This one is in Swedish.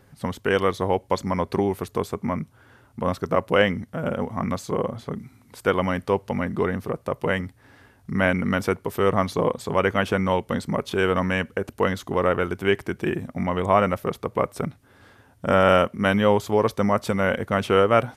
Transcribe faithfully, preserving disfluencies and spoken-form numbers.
som spelare så hoppas man och tror förstås att man bara ska ta poäng. Eh, annars så, så ställer man inte upp om man inte går in för att ta poäng. Men, men sett på förhand så, så var det kanske en nollpoängsmatch, även om ett poäng skulle vara väldigt viktigt i, om man vill ha den där första platsen. Uh, men jo, svåraste matchen är, är kanske över.